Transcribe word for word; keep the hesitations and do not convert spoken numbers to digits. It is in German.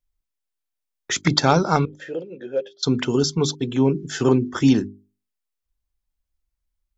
Spital am Firn gehört zum Tourismusregion Firn-Priel.